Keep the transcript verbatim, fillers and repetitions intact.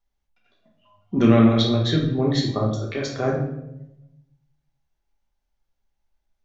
Durant les eleccions municipals d'aquest any